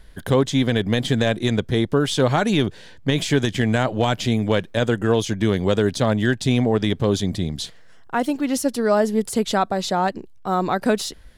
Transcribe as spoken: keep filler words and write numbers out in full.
Your coach even had mentioned that in the paper. So how do you make sure that you're not watching what other girls are doing, whether it's on your team or the opposing teams? I think we just have to realize we have to take shot by shot. Um, our coach